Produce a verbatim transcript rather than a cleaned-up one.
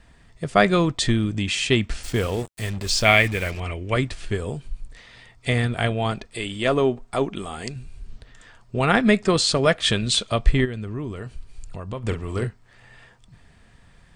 If I go to the shape fill and decide that I want a white fill and I want a yellow outline, when I make those selections up here in the ruler or above the ruler,